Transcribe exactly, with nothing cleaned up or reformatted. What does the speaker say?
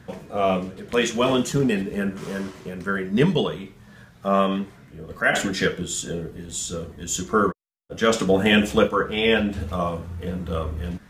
Um, it plays well in tune and, and, and, and very nimbly. Um, you know, the craftsmanship is, is, uh, is superb. Adjustable hand flipper and, uh, and, uh, and